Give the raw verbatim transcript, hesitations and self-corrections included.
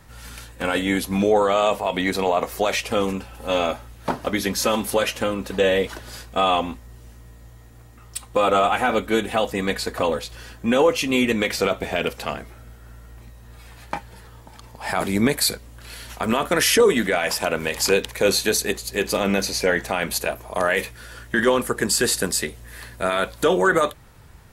and I use more of. I'll be using a lot of flesh toned. Uh, I'll be using some flesh tone today. Um, but uh, I have a good healthy mix of colors. Know what you need and mix it up ahead of time. How do you mix it? I'm not going to show you guys how to mix it because just it's it's an unnecessary time step. All right, you're going for consistency. Uh, don't worry about